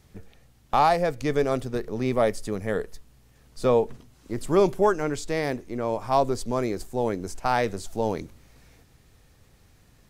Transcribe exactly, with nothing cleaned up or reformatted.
I have given unto the Levites to inherit. So it's real important to understand, you know, how this money is flowing, this tithe is flowing.